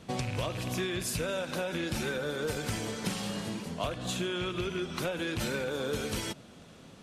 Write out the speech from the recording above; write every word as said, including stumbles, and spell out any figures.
Vakti seherde açılır perde,